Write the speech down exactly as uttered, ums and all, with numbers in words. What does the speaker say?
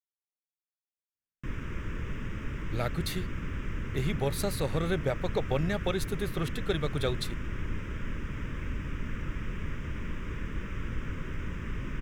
ଲାଗୁଛି ଏହି ବର୍ଷା ସହରରେ ବ୍ୟାପକ ବନ୍ୟା ପରିସ୍ଥିତି ସୃଷ୍ଟି କରିବାକୁ ଯାଉଛି।